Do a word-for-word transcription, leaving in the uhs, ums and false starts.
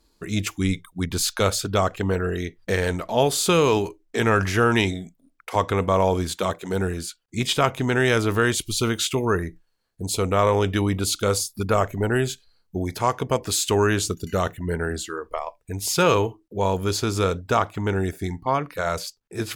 Each week we discuss a documentary, and also in our journey talking about all these documentaries, each documentary has a very specific story. And so not only do we discuss the documentaries, but we talk about the stories that the documentaries are about. And so while this is a documentary themed podcast, it's